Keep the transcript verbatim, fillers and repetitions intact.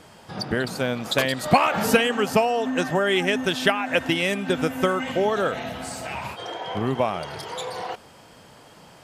Pearson, same spot, same result as where he hit the shot at the end of the third quarter. Ruban.